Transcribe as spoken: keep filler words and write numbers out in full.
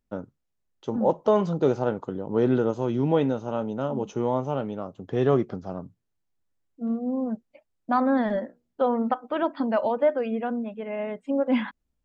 좀 음. 어떤 성격의 사람일걸요? 뭐 예를 들어서 유머 있는 사람이나 뭐 음. 조용한 사람이나 좀 배려 깊은 사람. 음, 나는 좀 딱 뚜렷한데 어제도 이런 얘기를 친구들이랑